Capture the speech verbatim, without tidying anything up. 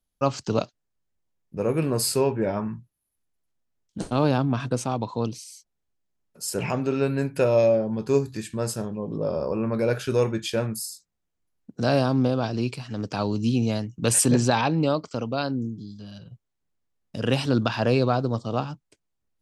عرفت بقى. ده راجل نصاب يا عم. اه يا عم، حاجة صعبة خالص. بس الحمد لله ان انت ما تهتش مثلا، ولا ولا ما جالكش ضربة شمس. لا يا عم، عيب عليك، احنا متعودين يعني. بس اللي زعلني اكتر بقى ان ال- الرحلة البحرية بعد ما طلعت